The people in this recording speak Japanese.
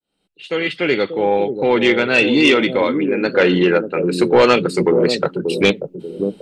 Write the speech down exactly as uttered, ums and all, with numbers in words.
一人一人がこう、交流がない家よりかはみんな仲いい家だったので、そこはなんかすごい嬉しかったですね。